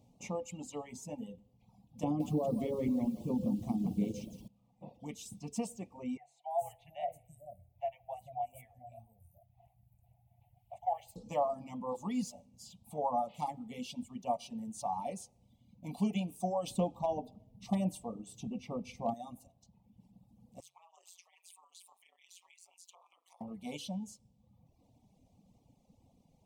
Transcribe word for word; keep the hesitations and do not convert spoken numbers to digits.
Church Missouri Synod down to our very own Pilgrim congregation, which statistically is smaller today than it was one year ago. Of course, there are a number of reasons for our congregation's reduction in size, including four so-called transfers to the Church Triumphant, as well as transfers for various reasons to other congregations,